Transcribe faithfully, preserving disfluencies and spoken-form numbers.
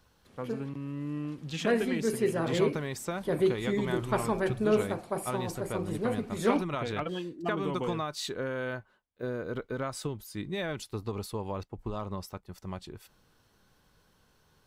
Dziesiąte miejsce. Dziesiąte miejsce? Okej, okay, ja go miałem ciut dłużej, ale nie jestem pewny, nie pamiętam. W każdym razie chciałbym dokonać e, e, reasumpcji. Nie wiem, czy to jest dobre słowo, ale jest popularne ostatnio w temacie...